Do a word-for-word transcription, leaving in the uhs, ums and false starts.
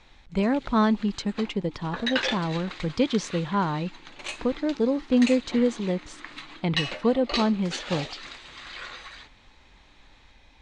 Thereupon he took her to the top of a tower prodigiously high, put her little finger to his lips, and her foot upon his foot.